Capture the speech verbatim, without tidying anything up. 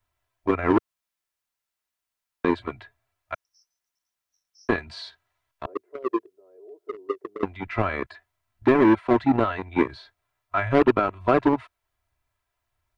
When I read the basement, I since I tried it and I also recommend you try it. Derry forty-nine years. I heard about Vital